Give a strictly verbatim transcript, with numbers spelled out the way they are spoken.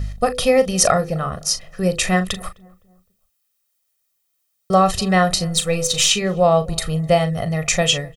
What cared these Argonauts, who had tramped across lofty mountains, raised a sheer wall between them and their treasure?